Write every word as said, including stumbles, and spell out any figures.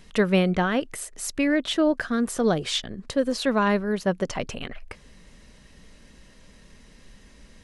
Doctor Van Dyke's spiritual consolation to the survivors of the Titanic.